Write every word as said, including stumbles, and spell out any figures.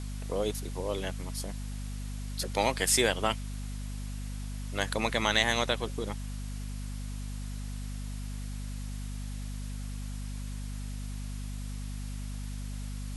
Roy, frijoles, no sé. Supongo que sí, ¿verdad? No es como que manejan otra cultura.